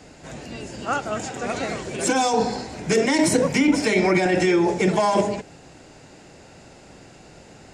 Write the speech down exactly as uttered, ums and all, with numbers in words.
Uh-oh. Okay. So the next deep thing we're going to do involves